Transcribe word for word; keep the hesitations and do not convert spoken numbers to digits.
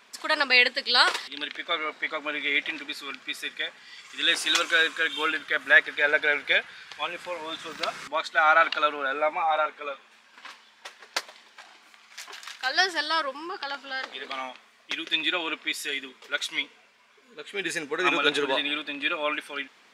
கூட நம்ம எடுத்துக்கலாம். இந்த மாதிரி பீகாக் பீகாக் மாதிரி எயிட்டீன் ருபீஸ் ஒரு பீஸ் இருக்கு. இதுல சில்வர் கலர் இருக்கு, கோல்டு இருக்கு, பிளாக் இருக்கு, எல்லா கலர் இருக்கு. only for wholesale தான். பாக்ஸ்ல ஆர்ஆர் கலர் வரும், எல்லாமே ஆர்ஆர் கலர். கலர்ஸ் எல்லாம் ரொம்ப கலர்ஃபுல்லா இருக்கு. இது பாருங்க இருபத்தஞ்சு ரூபாய் ஒரு பீஸ். இது லக்ஷ்மி லக்ஷ்மி டிசைன் போட்டு இருபத்தஞ்சு ரூபாய். இருபத்தஞ்சு ரூபாய் only for